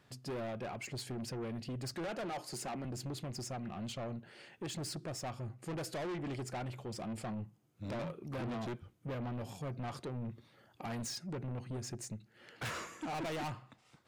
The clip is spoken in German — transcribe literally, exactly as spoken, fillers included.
der, der Abschlussfilm Serenity. Das gehört dann auch zusammen, das muss man zusammen anschauen. Ist eine super Sache. Von der Story will ich jetzt gar nicht groß anfangen. Mhm, da werden wir, werden wir noch heute Nacht um eins, wird man noch hier sitzen. Aber ja,